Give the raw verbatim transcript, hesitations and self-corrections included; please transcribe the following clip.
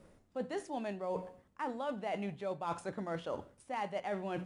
But this woman wrote, "I love that new Joe Boxer commercial. Sad that everyone